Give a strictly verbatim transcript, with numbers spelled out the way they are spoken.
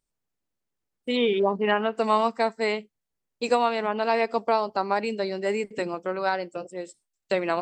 Sí, y al final nos tomamos café. Y como mi hermano le había comprado un tamarindo y un dedito en otro lugar, entonces terminamos